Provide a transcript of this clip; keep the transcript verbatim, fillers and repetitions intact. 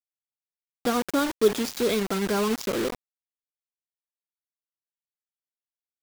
Downtown Fujitsu and Bengawan Solo.